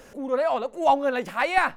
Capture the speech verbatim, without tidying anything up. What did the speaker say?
กูโดนได้ออกแล้วกูเอาเงินอะไรใช้อะ